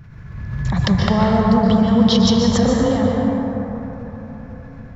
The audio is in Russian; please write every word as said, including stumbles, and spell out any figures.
А тупая дубина учительница рубля.